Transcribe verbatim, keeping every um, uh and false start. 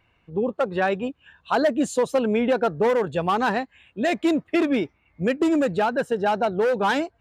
दूर तक जाएगी। हालांकि सोशल मीडिया का दौर और जमाना है, लेकिन फिर भी मीटिंग में ज्यादा से ज्यादा लोग आएं